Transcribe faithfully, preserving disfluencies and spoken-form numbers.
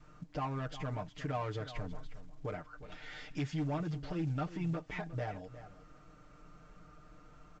dollar extra a month, two dollars extra a month, whatever. If you wanted to play nothing but Pet Battle,